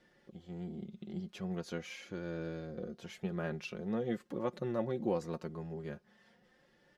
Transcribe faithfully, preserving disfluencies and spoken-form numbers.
i, i ciągle coś, e, coś mnie męczy. No i wpływa to na mój głos, dlatego mówię.